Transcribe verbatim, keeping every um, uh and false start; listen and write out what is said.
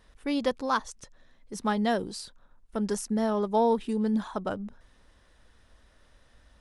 Freed at last is my nose from the smell of all human hubbub.